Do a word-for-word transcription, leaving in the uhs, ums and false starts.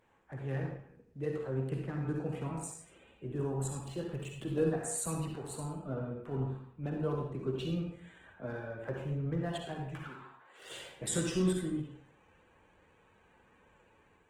agréable d'être avec quelqu'un de confiance et de ressentir que tu te donnes à cent dix pour cent pour nous. Même lors de tes coachings, euh, tu ne ménages pas du tout. La seule chose que